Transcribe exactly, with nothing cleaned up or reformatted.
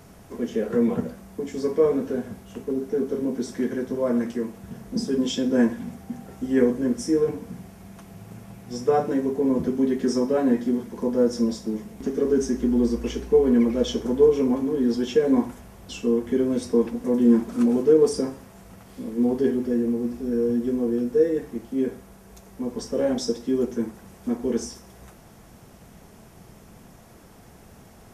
хоч є громада. Хочу запевнити, що колектив тернопільських рятувальників на сьогоднішній день є одним цілим, здатний виконувати будь-які завдання, які покладаються на службу. Ті традиції, які були започатковані, ми далі продовжимо. Ну і, звичайно, що керівництво управління молодилося, в молодих людей є нові ідеї, які ми постараємося втілити на користь